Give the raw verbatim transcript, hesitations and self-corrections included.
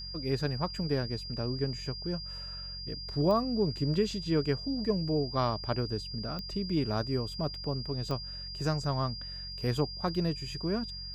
예산이 확충돼야겠습니다. 의견 주셨고요. 예, 부안군 김제시 지역에 호우경보가 발효됐습니다. 티비, 라디오, 스마트폰 통해서 기상 상황 계속 확인해 주시고요.